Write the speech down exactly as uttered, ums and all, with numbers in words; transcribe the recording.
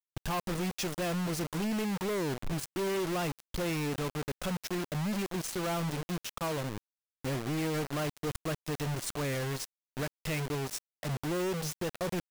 The top of each of them was a gleaming globe whose eerie light played over the country immediately surrounding each colony, their weird light reflected in the squares, rectangles, and globes that other